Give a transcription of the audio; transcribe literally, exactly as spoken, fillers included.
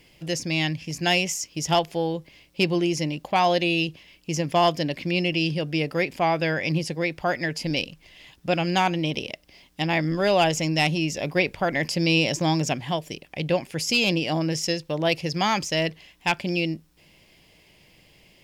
This man, he's nice, he's helpful, he believes in equality, he's involved in the community, he'll be a great father, and he's a great partner to me. But I'm not an idiot. And I'm realizing that he's a great partner to me as long as I'm healthy. I don't foresee any illnesses, but like his mom said, how can you